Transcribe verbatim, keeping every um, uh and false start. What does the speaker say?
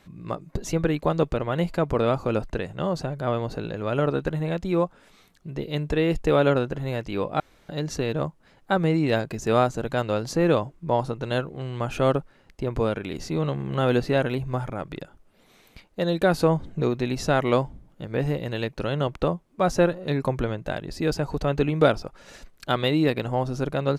siempre y cuando permanezca por debajo de los tres, ¿no? O sea, acá vemos el, el valor de tres negativo, de, entre este valor de tres negativo a el cero, a medida que se va acercando al cero, vamos a tener un mayor tiempo de release, ¿sí? una, una velocidad de release más rápida. En el caso de utilizarlo, en vez de en electro en opto, va a ser el complementario, ¿sí? O sea, justamente lo inverso. A medida que nos vamos acercando al